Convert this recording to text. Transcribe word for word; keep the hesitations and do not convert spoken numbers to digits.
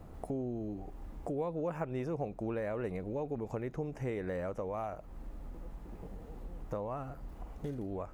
กูกูว่ากูก็ทำดีสุดของกูแล้วอะไรเงี้ยกูว่ากูเป็นคนที่ทุ่มเทแล้วแต่ว่าแต่ว่าไม่รู้อะ